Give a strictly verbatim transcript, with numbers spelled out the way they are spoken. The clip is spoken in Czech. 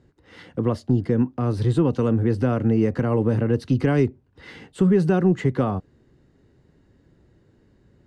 Vlastníkem a zřizovatelem hvězdárny je Královéhradecký kraj. Co hvězdárnu čeká?